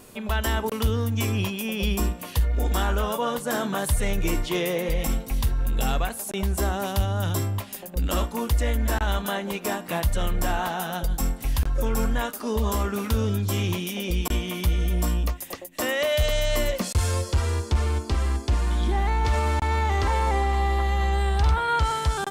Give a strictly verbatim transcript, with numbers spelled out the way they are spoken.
Mbana bulungi mu maloboza masengeje nga basinza n'okutenda amanyi ga Katonda olunaku olulungi. Hey. Yeah.